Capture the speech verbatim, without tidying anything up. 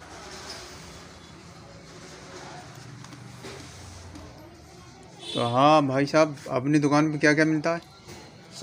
तो हाँ भाई साहब, अपनी दुकान पे क्या क्या मिलता है?